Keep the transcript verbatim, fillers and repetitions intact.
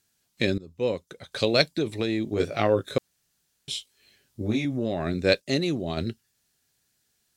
in the book, collectively with our co-authors, we warn that anyone